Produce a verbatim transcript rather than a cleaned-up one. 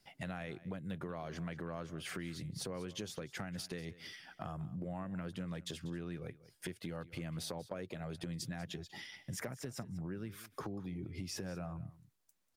and I went in the garage, and my garage was freezing. So I was just like trying to stay um, warm, and I was doing like just really like fifty R P M assault bike, and I was doing snatches. And Scott said something really cool to you. He said, um,